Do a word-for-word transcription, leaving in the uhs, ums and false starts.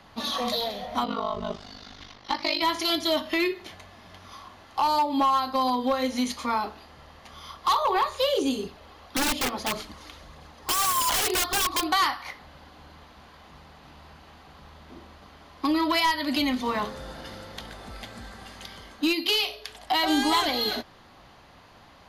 I will, I will. Okay, you have to go into a hoop. Oh my god, what is this crap? Oh, that's easy. I'm gonna kill myself. Oh, I can't come back. I'm gonna wait at the beginning for you. You get um gravity.